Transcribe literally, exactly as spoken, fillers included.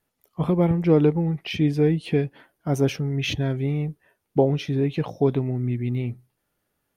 آخه برام جالبه اون چیزایی که ازشون میشنویم با اون چیزایی که خودمون میبینیم